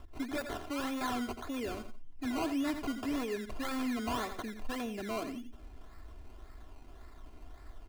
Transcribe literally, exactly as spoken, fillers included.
to get four lines clear, and what he has to do in playing them out and playing them on.